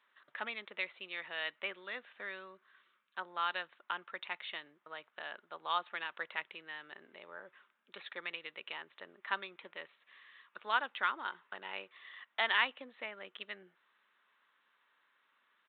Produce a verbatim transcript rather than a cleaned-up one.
coming into their seniorhood, they live through a lot of unprotection, like the, the laws were not protecting them and they were discriminated against, and coming to this with a lot of trauma. And I and I can say, like, even